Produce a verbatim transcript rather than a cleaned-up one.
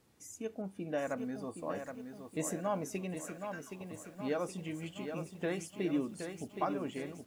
Se a Confindá era mesozoica, esse nome significa, esse nome significa, e ela se divide em três períodos: o Paleogênico,